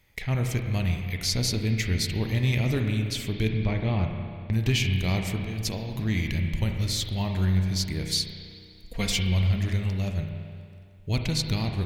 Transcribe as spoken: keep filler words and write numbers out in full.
counterfeit money, excessive interest, or any other means forbidden by God. In addition, God forbids all greed and pointless squandering of His gifts. Question one hundred eleven. What does God